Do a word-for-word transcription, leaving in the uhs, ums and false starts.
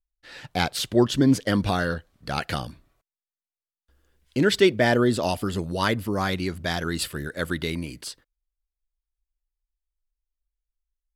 at sportsmans empire dot com. Interstate Batteries offers a wide variety of batteries for your everyday needs.